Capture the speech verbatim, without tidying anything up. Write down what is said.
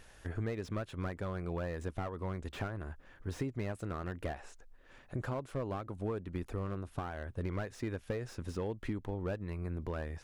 who made as much of my going away as if I were going to China, received me as an honored guest, and called for a log of wood to be thrown on the fire, that he might see the face of his old pupil reddening in the blaze.